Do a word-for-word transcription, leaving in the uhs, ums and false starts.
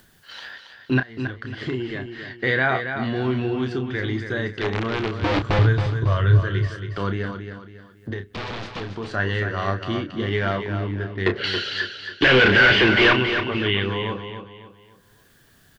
Nice, lo que diga. Era muy, muy surrealista de que uno de los mejores jugadores de la historia de todos los tiempos haya llegado aquí y ha llegado como un D T. La verdad, sentíamos cuando llegó